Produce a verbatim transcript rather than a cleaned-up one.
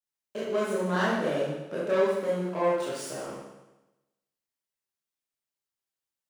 It wasn't my day, but those things alter so.